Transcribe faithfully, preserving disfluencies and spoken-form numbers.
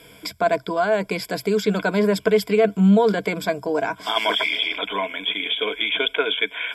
per actuar aquest estiu, sinó que a més després triguen molt de temps en cobrar. Ah, molt, sí, sí, naturalment, sí, això, això està desfet.